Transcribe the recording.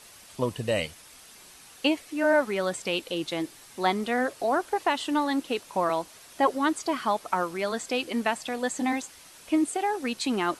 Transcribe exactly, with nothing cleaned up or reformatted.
Flow today. If you're a real estate agent, lender, or professional in Cape Coral that wants to help our real estate investor listeners, consider reaching out